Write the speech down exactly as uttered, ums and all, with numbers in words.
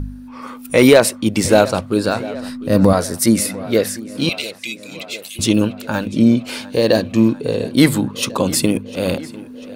Uh, yes, he deserves appraisal, uh, but as it is, yes, he they do good should continue, and he uh, that do uh, evil should continue. Uh,